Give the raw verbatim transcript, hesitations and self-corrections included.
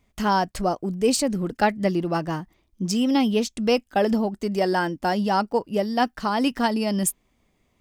ಅರ್ಥ ಅಥ್ವಾ ಉದ್ದೇಶದ್ ಹುಡುಕಾಟ್ದಲ್ಲಿರುವಾಗ ಜೀವ್ನ ಎಷ್ಟ್ ಬೇಗ ಕಳ್ದ್‌ಹೋಗ್ತಿದ್ಯಲ್ಲ ಅಂತ ಯಾಕೋ ಎಲ್ಲ ಖಾಲಿ ಖಾಲಿ ಅನ್ನಿಸ್ತ್.